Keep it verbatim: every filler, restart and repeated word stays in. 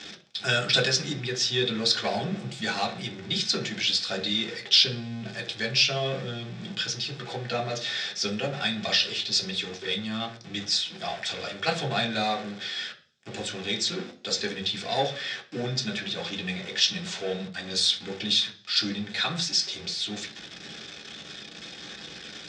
Äh, stattdessen eben jetzt hier The Lost Crown und wir haben eben nicht so ein typisches drei D-Action-Adventure äh, präsentiert bekommen damals, sondern ein waschechtes Metroidvania mit ja, zahlreichen Plattformeinlagen, eine Portion Rätsel, das definitiv auch, und natürlich auch jede Menge Action in Form eines wirklich schönen Kampfsystems. So viel